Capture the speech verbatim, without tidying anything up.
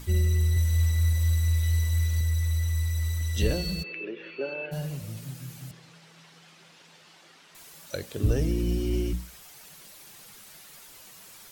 Gently flying like a lake